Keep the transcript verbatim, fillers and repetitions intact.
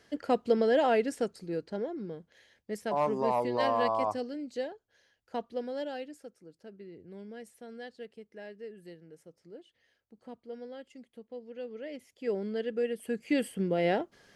Kaplamaları ayrı satılıyor, tamam mı? Mesela Allah profesyonel raket Allah. alınca kaplamalar ayrı satılır. Tabii normal standart raketlerde üzerinde satılır. Bu kaplamalar çünkü topa vura vura eskiyor. Onları böyle söküyorsun bayağı.